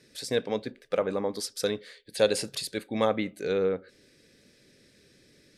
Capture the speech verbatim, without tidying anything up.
přesně nepamatuji ty pravidla, mám to sepsaný, že třeba deset příspěvků má být uh,